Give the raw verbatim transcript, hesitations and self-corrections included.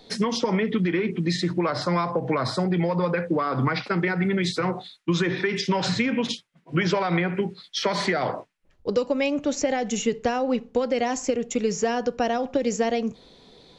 não somente o direito de circulação à população de modo adequado, mas também a diminuição dos efeitos nocivos do isolamento social. O documento será digital e poderá ser utilizado para autorizar a